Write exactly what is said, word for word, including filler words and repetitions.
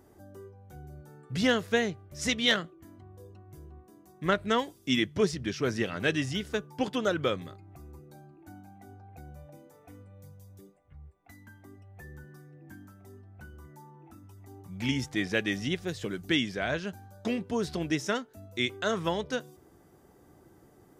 Bien fait, c'est bien. Maintenant, il est possible de choisir un adhésif pour ton album. Glisse tes adhésifs sur le paysage, compose ton dessin et invente